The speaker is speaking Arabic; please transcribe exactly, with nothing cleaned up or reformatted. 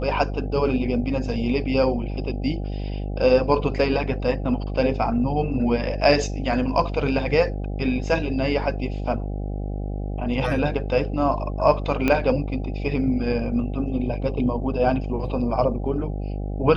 وحتى الدول اللي جنبنا زي ليبيا والحتت دي، آه، برضو تلاقي اللهجة بتاعتنا مختلفة عنهم، وآس يعني من أكتر اللهجات اللي سهل إن أي حد يفهمها. يعني إحنا اللهجة بتاعتنا أكتر لهجة ممكن تتفهم آه، من ضمن اللهجات الموجودة يعني في الوطن العربي كله. وغير